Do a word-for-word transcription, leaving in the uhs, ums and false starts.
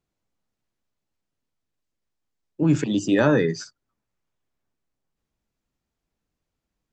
Uy, felicidades.